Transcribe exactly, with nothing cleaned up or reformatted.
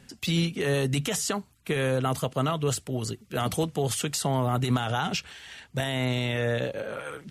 puis euh, des questions que l'entrepreneur doit se poser. Puis, entre autres, pour ceux qui sont en démarrage, ben euh,